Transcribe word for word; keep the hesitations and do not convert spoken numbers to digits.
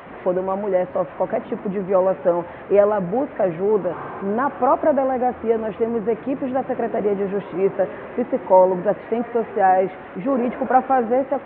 Quando uma mulher sofre qualquer tipo de violação e ela busca ajuda, na própria delegacia nós temos equipes da Secretaria de Justiça, psicólogos, assistentes sociais, jurídico para fazer esse